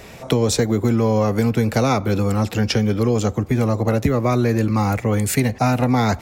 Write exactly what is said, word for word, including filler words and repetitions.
Segue quello avvenuto in Calabria, dove un altro incendio doloso ha colpito la cooperativa Valle del Marro, e infine a Armagh